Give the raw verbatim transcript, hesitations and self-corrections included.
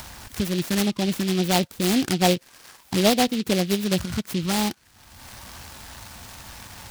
שזה לפני מקום, לפני מזל כן, אבל אני לא יודעת אם תל אביב זה בהכרח התשובה